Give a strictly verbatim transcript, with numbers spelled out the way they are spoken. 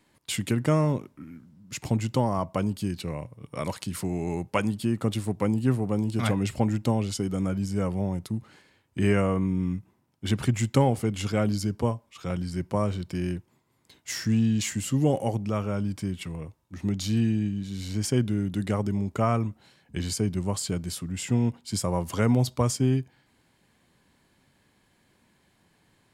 Je suis quelqu'un... Je prends du temps à paniquer, tu vois. Alors qu'il faut paniquer. Quand il faut paniquer, il faut paniquer, ouais. tu vois. Mais je prends du temps, j'essaye d'analyser avant et tout. Et euh, j'ai pris du temps, en fait. Je réalisais pas. Je réalisais pas. J'étais... Je suis, je suis souvent hors de la réalité, tu vois. Je me dis... J'essaye de, de garder mon calme et j'essaye de voir s'il y a des solutions, si ça va vraiment se passer.